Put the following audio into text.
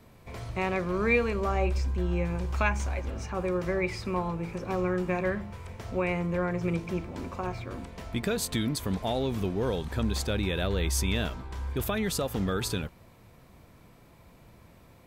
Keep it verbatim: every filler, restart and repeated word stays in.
And I really liked the uh, class sizes, how they were very small, because I learn better when there aren't as many people in the classroom. Because students from all over the world come to study at L A C M, you'll find yourself immersed in a